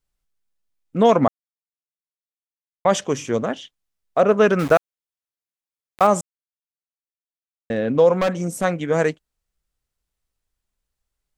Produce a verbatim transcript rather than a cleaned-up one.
normal yavaş koşuyorlar. Aralarında bazı e, normal insan gibi hareket